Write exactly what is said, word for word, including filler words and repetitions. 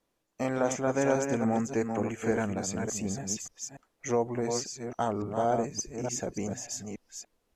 En las laderas del monte proliferan las encinas, robles, álvares y sabinas.